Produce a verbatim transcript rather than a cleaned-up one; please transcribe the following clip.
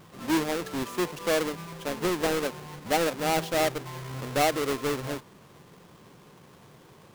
Die is vroeg gestorven, er zijn heel weinig, weinig nazaten en daardoor is deze hond